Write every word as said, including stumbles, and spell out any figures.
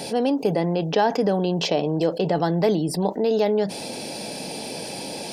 gravemente danneggiate da un incendio e da vandalismo negli anni ottanta.